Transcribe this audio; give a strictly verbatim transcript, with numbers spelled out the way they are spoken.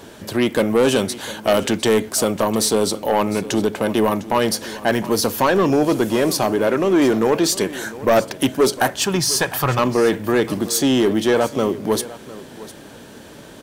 three conversions uh, to take Saint Thomas's on to the twenty-one points, and it was the final move of the game, Sabir. I don't know if you noticed it, but it was actually set for a number eight break. You could see Vijay Ratna was